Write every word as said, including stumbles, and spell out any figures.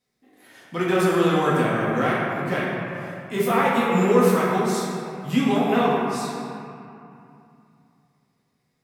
But it doesn't really work that way, right? Okay. If I get more freckles, you won't notice.